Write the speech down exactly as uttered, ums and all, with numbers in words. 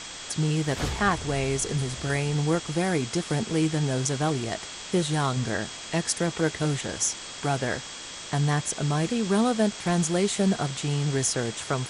me that the pathways in his brain work very differently than those of Elliot, his younger, extra precocious, brother. And that's a mighty relevant translation of gene research from